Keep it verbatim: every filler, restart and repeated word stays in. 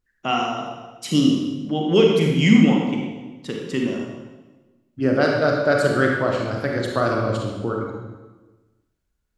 uh, team? What what do you want people to to know? Yeah, that that that's a great question. I think it's probably the most important